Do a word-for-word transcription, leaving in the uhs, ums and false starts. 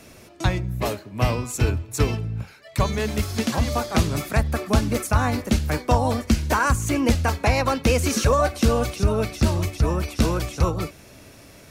Einfach Mausetot. Komm mir nicht mit Anfang am Freitag wollen wir zwei, drei Verbot. Das sind nicht dabei, wann das ist Schut, Schut, Schut, Schut, Schut, Schut, Schut.